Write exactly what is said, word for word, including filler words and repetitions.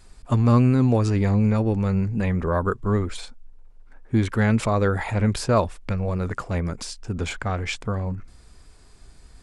Among them was a young nobleman named Robert Bruce, whose grandfather had himself been one of the claimants to the Scottish throne.